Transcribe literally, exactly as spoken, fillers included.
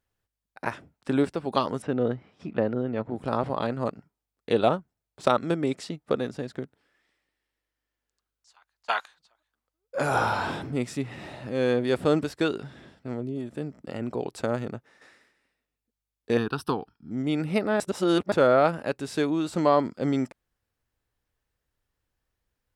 Ah, det løfter programmet til noget helt andet, end jeg kunne klare på egen hånd. Eller sammen med Mixi, for den sags skyld. Tak, tak, tak. Ah, Mixi. Øh, vi har fået en besked. Den, lige, den angår tørre hænder. Øh, der står, mine hænder er så tørre, at det ser ud som om, at min